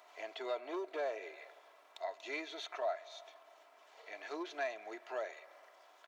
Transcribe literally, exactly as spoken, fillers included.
into a new day of Jesus Christ, in whose name we pray.